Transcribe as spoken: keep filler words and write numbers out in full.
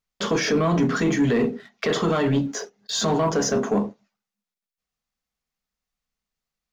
Chemin du Pré du Lay, quatre-vingt-huit, cent vingt à Sapois